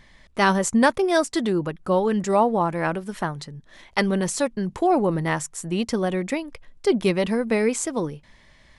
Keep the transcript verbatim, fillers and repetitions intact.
Thou hast nothing else to do but go and draw water out of the fountain, and when a certain poor woman asks thee to let her drink, to give it her very civilly.